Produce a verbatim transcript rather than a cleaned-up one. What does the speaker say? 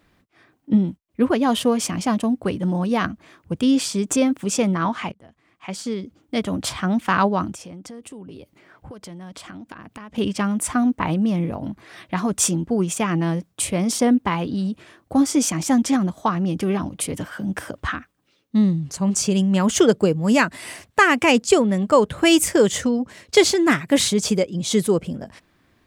嗯，如果要说想象中鬼的模样，我第一时间浮现脑海的还是那种长发往前遮住脸，或者呢长发搭配一张苍白面容，然后颈部以下呢全身白衣，光是想象这样的画面就让我觉得很可怕。嗯，从麒麟描述的鬼模样，大概就能够推测出这是哪个时期的影视作品了。